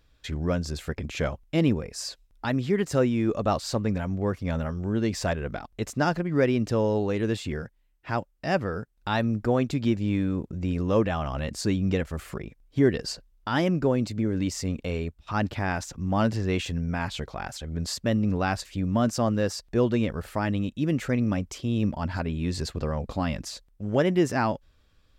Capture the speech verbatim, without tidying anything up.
She runs this freaking show. Anyways, I'm here to tell you about something that I'm working on that I'm really excited about. It's not going to be ready until later this year. However, I'm going to give you the lowdown on it so you can get it for free. Here it is. I am going to be releasing a podcast monetization masterclass. I've been spending the last few months on this, building it, refining it, even training my team on how to use this with our own clients. When it is out,